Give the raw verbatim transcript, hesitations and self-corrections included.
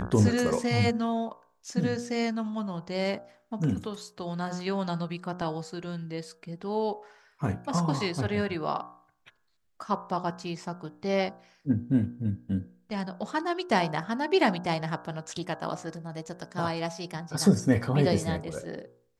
ツルどんなやつだろ製の、ツう。うん。ル製のもので、まあ、うん。ポトスと同じような伸び方をするんですけど、はい。まあ、少ああ、しそれよはいはいはい。りは葉っぱが小さくて、うん、うん、うん、うん。で、あの、お花みたいな、花びらみたいな葉っぱのつき方をするので、ちょっと可愛あ、らしい感じなそうですね。可愛いで緑なんすね、これ。です。